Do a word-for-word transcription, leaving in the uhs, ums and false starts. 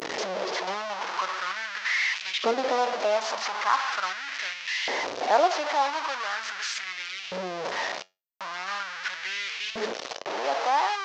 Quando aquela peça ficar pronta, ela fica orgulhosa de si mesma.